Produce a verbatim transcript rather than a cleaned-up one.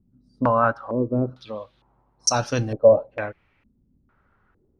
ساعتها وقت را صرف نگاه کرد.